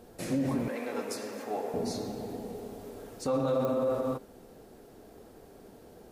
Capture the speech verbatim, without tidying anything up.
Buchenengel sind vor uns, sondern